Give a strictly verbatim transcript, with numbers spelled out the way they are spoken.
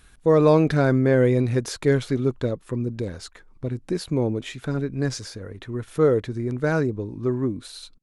For a long time Marian had scarcely looked up from the desk, but at this moment she found it necessary to refer to the invaluable Larousse.